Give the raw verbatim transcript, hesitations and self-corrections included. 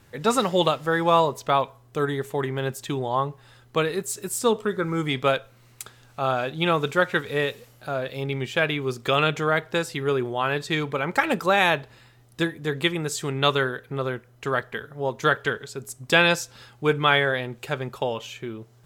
It doesn't hold up very well. It's about thirty or forty minutes too long, but it's it's still a pretty good movie. But uh, you know, the director of It, uh, Andy Muschietti, was gonna direct this. He really wanted to, but I'm kind of glad they're they're giving this to another another director. Well, directors. It's Dennis Widmeyer and Kevin Kolsch, who